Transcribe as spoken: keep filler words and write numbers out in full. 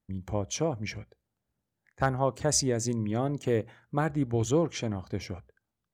می پادشاه می شد. تنها کسی از این میان که مردی بزرگ شناخته شد.